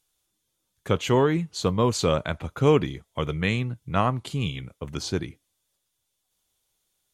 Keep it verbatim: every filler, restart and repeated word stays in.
Kachori, samosa and pakodi are the main namkeen of the city.